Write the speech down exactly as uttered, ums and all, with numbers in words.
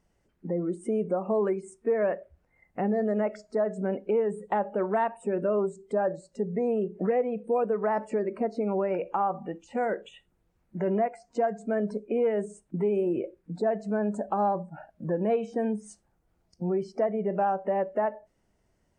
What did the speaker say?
They receive the Holy Spirit. And then the next judgment is at the rapture, those judged to be ready for the rapture, the catching away of the church. The next judgment is the judgment of the nations. We studied about that. That